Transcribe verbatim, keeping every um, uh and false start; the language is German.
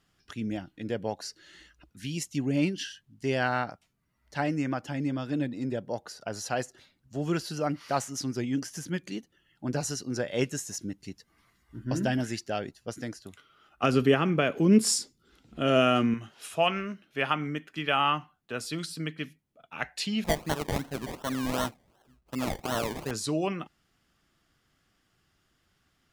primär in der Box. Wie ist die Range der Teilnehmer, Teilnehmerinnen in der Box? Also das heißt, wo würdest du sagen, das ist unser jüngstes Mitglied und das ist unser ältestes Mitglied? Mhm. Aus deiner Sicht, David, was denkst du? Also wir haben bei uns ähm, von, wir haben Mitglieder, das jüngste Mitglied aktiv von einer Person